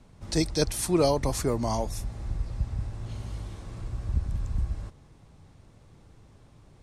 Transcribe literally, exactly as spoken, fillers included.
Take that foot out of your mouth.